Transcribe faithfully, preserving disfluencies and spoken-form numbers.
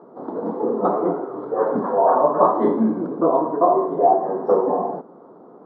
I'm fucking, I'm fucking.